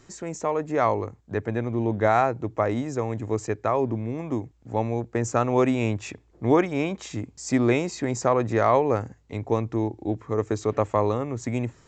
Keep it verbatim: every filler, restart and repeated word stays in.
isso em sala de aula. Dependendo do lugar, do país onde você está ou do mundo, vamos pensar no Oriente. No Oriente, silêncio em sala de aula, enquanto o professor está falando, significa